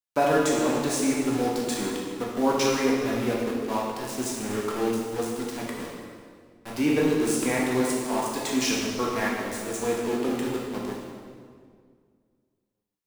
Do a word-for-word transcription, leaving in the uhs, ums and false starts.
Better to undeceive the multitude, the forgery of many of the prophetess' miracles was detected, and even the scandalous prostitution of her Agnes is laid open to the public.